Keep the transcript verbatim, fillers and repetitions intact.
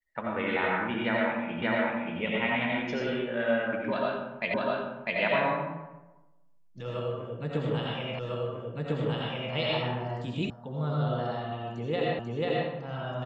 xong về làm video video kỷ niệm hai anh em đi chơi uh, Bình Thuận, cảnh Thuận cảnh đẹp không? Được, nói chung là em được, nói chung là em thấy anh chi tiết cũng uh, là dữ á, dữ á. Uh,